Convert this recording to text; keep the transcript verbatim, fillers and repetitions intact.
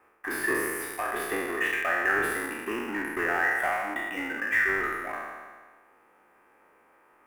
The cysts are distinguished by noticing the eight nuclei found in the mature form.